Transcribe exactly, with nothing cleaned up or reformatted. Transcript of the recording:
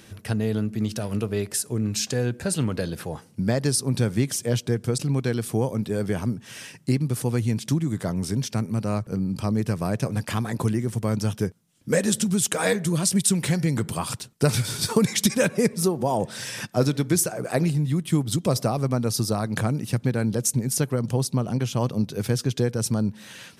Kanälen bin ich da unterwegs und stelle Puzzlemodelle vor. Matt ist unterwegs, er stellt Puzzlemodelle vor und äh, wir haben eben, bevor wir hier ins Studio gegangen sind, standen wir da äh, ein paar Meter weiter und dann kam ein Kollege vorbei und sagte, Mattis, du bist geil, du hast mich zum Camping gebracht. Und ich stehe daneben so, wow. Also du bist eigentlich ein YouTube-Superstar, wenn man das so sagen kann. Ich habe mir deinen letzten Instagram-Post mal angeschaut und festgestellt, dass man